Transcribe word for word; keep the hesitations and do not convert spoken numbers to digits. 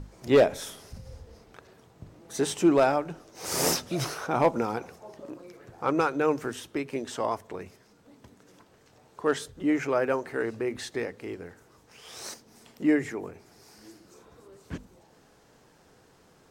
Yes. Is this too loud? I hope not. I'm not known for speaking softly. Of course, usually I don't carry a big stick either. Usually.